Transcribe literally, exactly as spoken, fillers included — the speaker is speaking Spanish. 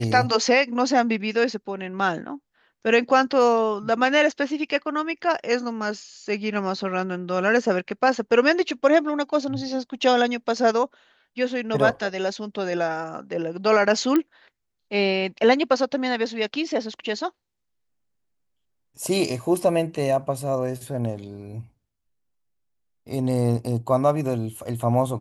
Sí, estando sec, no se han vivido y se ponen mal, ¿no? Pero en cuanto a la manera específica económica, es nomás seguir nomás ahorrando en dólares a ver qué pasa. Pero me han dicho, por ejemplo, una cosa, no sé si has escuchado el año pasado, yo soy pero novata del asunto de la, del dólar azul. Eh, el año pasado también había subido a quince, ¿has escuchado eso? sí, eh, justamente ha pasado eso en el, en el, eh, cuando ha habido el, fa- el famoso